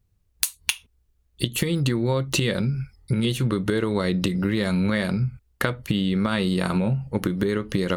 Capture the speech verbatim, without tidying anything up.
I cwiny diwor tyen, ngec obebedo wa i digri angwen ka pii ma i yamo obebedo pyera